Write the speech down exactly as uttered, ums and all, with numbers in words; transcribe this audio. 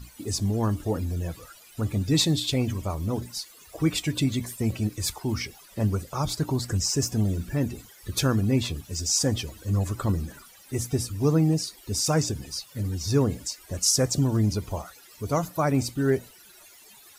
is more important than ever. When conditions change without notice, quick strategic thinking is crucial, and with obstacles consistently impending, determination is essential in overcoming them. It's this willingness, decisiveness, and resilience that sets Marines apart. With our fighting spirit,